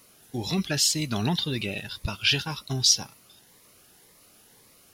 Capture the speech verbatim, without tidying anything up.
ou remplacé dans l'entre-deux-guerres par Gérard Ansart.